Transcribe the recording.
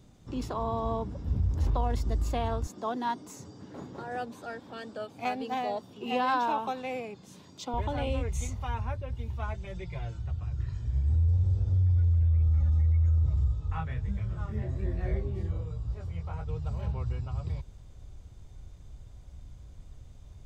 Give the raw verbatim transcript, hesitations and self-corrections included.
Piece of stores that sells donuts. Arabs are fond of and, having uh, coffee. Yeah. And chocolates. Chocolates. King Fahad or King Fahad Medical? Tapat. Ah, medical. Ah, medical. King Fahad road na kami. Border na kami.